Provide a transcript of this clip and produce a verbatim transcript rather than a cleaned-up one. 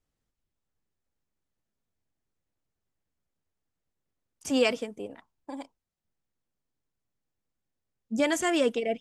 Sí, Argentina. Yo no sabía que era